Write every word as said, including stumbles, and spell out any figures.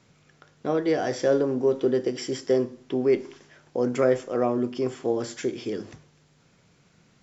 nowadays I seldom go to the taxi stand to wait or drive around looking for a straight hail